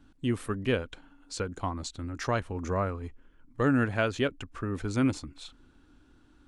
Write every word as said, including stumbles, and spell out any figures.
"You forget," said Conniston, a trifle dryly. "Bernard has yet to prove his innocence."